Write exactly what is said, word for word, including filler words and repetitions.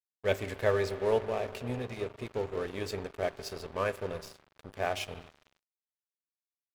Refuge Recovery is a worldwide community of people who are using the practices of mindfulness, compassion,